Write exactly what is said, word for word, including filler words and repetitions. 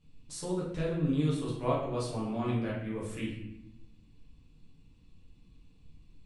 So the terrible news was brought to us one morning that we were free.